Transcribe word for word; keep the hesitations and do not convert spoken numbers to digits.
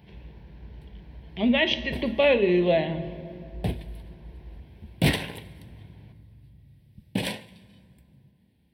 Значит, ты тупорылая.